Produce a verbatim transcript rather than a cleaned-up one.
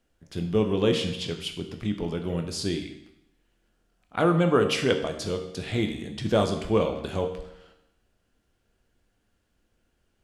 to build relationships with the people they're going to see. I remember a trip I took to Haiti in two thousand twelve to help